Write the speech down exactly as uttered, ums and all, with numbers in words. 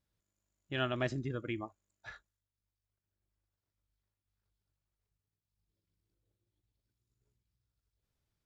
Io non l'ho mai sentito prima.